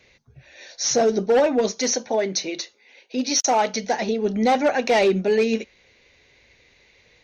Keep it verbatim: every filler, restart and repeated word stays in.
So the boy was disappointed. He decided that he would never again believe